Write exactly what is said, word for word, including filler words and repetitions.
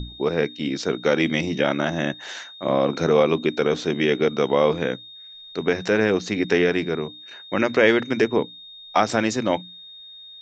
वो है कि सरकारी में ही जाना है, और घर वालों की तरफ से भी अगर दबाव है तो बेहतर है उसी की तैयारी करो। वरना प्राइवेट में देखो, आसानी से नौकरी